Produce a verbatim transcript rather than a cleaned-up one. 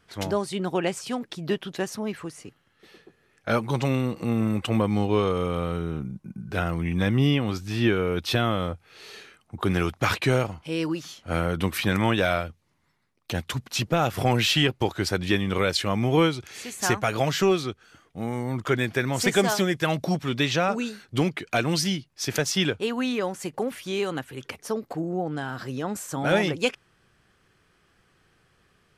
dans une relation qui de toute façon est faussée. Alors quand on, on tombe amoureux euh, d'un ou d'une amie, on se dit euh, tiens, euh, on connaît l'autre par cœur. Eh oui. Euh, donc finalement il y a qu'un tout petit pas à franchir pour que ça devienne une relation amoureuse. C'est ça. C'est pas grand chose. On le connaît tellement. C'est, c'est comme ça. Si on était en couple déjà. Oui. Donc, allons-y. C'est facile. Et oui, on s'est confié, on a fait les quatre cents coups, on a ri ensemble. Ah oui. Il y a